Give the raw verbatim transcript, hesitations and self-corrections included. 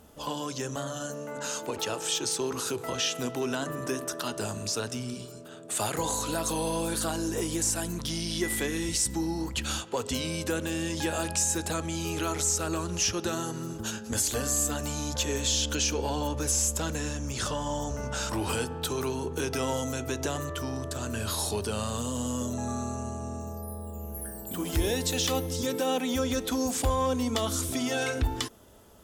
پای من با کفش سرخ پاشنه بلندت قدم زدی، فراخ لقای قلعه سنگی فیسبوک، با دیدن یه عکس تعمیر ارسلان شدم، مثل زنی که عشقشو آبستنه میخوام، روح تو رو ادامه بدم تو تن خودم. تو یه چشات یه دریای طوفانی مخفیه،